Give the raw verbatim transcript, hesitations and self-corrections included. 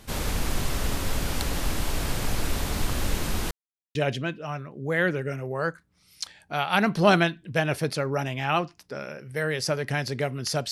Judgment on where they're going to work. Uh, unemployment benefits are running out. Uh, various other kinds of government subsidies